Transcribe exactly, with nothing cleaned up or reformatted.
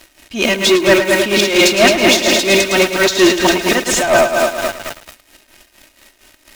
P M G Women's P G A Championship, June twenty-first to the twenty-fifth. So